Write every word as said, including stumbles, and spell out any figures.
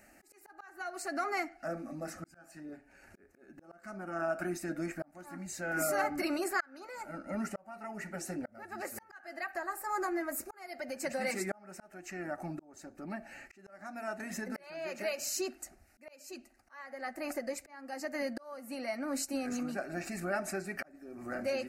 Să bați la ușă, domne? Mă scuzați, de la camera trei sute doisprezece am fost trimis să... Să trimis la mine? Nu știu, a patra ușă pe stânga. Păi pe stânga, pe dreapta, lasă-mă, doamne, spune repede ce dorești. Eu am lăsat o cerere acum două săptămâni și de la camera trei sute doisprezece... E, greșit, greșit. Aia de la trei sute doisprezece e angajată de două zile, nu știe nimic. Să știți, voiam să zic, adică voiam să zic.